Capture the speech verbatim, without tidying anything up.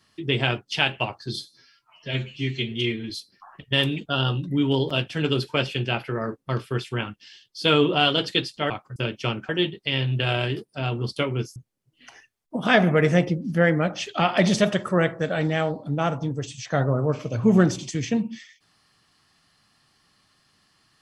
they have chat boxes that you can use. And then um, we will uh, turn to those questions after our, our first round. So uh, let's get started with uh, John Carded, and uh, uh, we'll start with. Well, hi, everybody. Thank you very much. Uh, I just have to correct that I now am not at the University of Chicago. I work for the Hoover Institution.